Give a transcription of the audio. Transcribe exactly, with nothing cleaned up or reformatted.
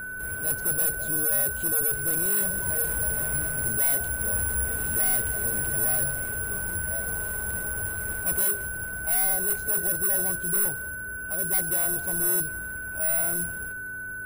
Let's go back to uh, kill everything here. Black, black, white. Okay, uh, next step, what would I want to do? I have a black gun with some wood. Um,